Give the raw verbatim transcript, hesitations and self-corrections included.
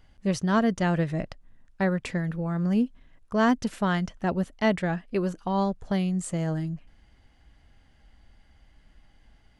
"There's not a doubt of it," I returned warmly, glad to find that with Edra it was all plain sailing.